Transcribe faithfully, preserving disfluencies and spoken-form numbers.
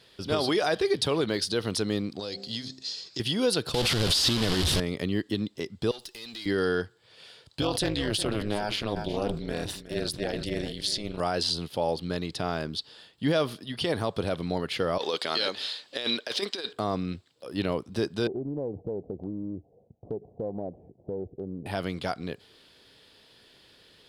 No, we. I think it totally makes a difference. I mean, like you, if you as a culture have seen everything and you're in it, built into your, built into your sort of national blood myth is the idea that you've seen rises and falls many times. You have, you can't help but have a more mature outlook on yeah. it. And I think that, um, you know, the the you know, so it's like we put so much faith in having gotten it.